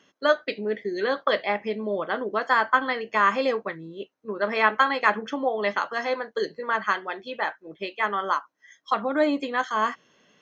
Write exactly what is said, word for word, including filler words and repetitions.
เลิกปิดมือถือ เลิกเปิด Airplane Mode แล้วหนูก็จะตั้งนาฬิกาให้เร็วกว่านี้ หนูจะพยายามตั้งนาฬิกาทุกชั่วโมงเลยค่ะ เพื่อให้มันตื่นขึ้นมาทันวันที่แบบหนูเทกยานอนหลับ ขอโทษด้วยจริง ๆ นะคะ